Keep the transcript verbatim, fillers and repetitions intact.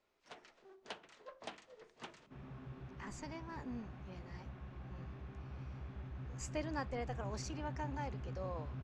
あ、それはうん言えない、うん、捨てるなって言われたからお尻は考えるけど